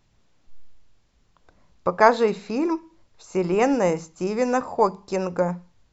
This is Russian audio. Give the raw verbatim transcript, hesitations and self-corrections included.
покажи фильм вселенная стивена хоккинга